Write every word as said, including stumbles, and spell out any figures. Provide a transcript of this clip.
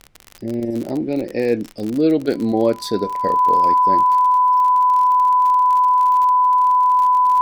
And I'm going to add a little bit more to the purple, I think.